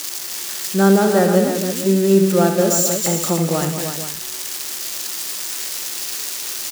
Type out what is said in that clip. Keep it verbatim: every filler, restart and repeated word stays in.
Nana Lemon, Lee Wee Brothers and Khong Guan.